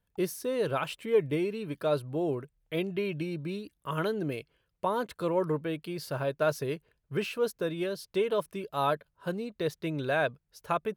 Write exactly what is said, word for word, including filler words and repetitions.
इससे राष्ट्रीय डेयरी विकास board NDDB, Anand में पाँच करोड़ रुपये की सहायता से विश्व स्तरीय state of the art Honey testing lab स्थापित